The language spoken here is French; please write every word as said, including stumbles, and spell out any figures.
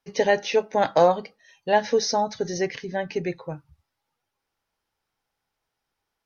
littérature point org, l'infocentre des écrivains québécois.